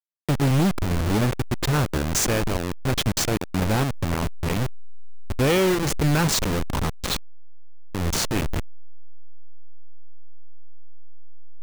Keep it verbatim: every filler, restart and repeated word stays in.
Every evening we entered the tavern and said, "Oh, let me say that Madame came out to me. There is the master of the house." We will see.